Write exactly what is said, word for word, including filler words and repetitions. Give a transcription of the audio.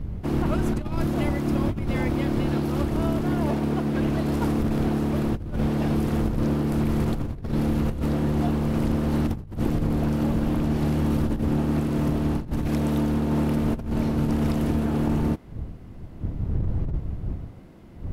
Those dogs never told me they were getting in a boat. Oh